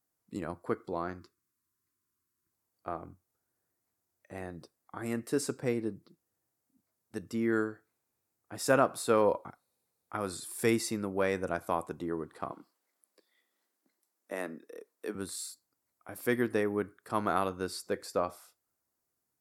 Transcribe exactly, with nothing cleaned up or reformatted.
you know, quick blind. Um, and I anticipated the deer. I set up so I was facing the way that I thought the deer would come. And it was, I figured they would come out of this thick stuff